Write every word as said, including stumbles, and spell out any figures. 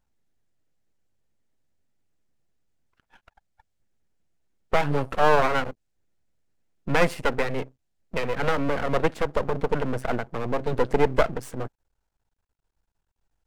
فاهمك اه انا. ماشي طب يعني، يعني انا ما أنا ما رضيتش ابدا برضه كل ما اسالك، ما انا برضه انت قلت لي ابدا بس ما.